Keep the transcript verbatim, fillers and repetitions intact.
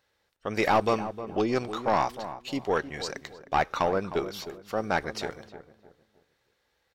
From the album William Croft, Keyboard Music by Colin Booth from Magnitude.